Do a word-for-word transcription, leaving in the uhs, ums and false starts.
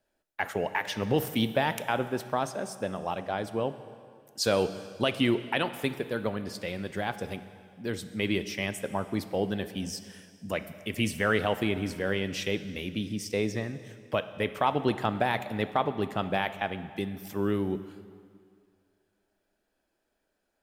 actual actionable feedback out of this process than a lot of guys will. So like you, I don't think that they're going to stay in the draft. I think there's maybe a chance that Marquise Bolden, if he's like, if he's very healthy and he's very in shape, maybe he stays in, but they probably come back, and they probably come back having been through